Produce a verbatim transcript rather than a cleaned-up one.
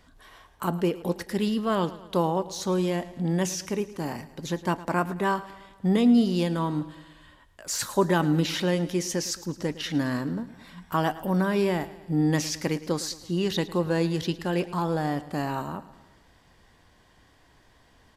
aby odkrýval to, co je neskryté, protože ta pravda není jenom shoda myšlenky se skutečném, ale ona je neskrytostí, Řekové jí říkali aletheia.